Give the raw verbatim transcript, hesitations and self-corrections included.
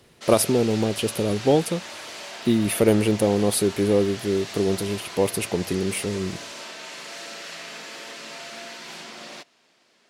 Para a semana o Matos já estará de volta e faremos então o nosso episódio de perguntas e respostas, como tínhamos um,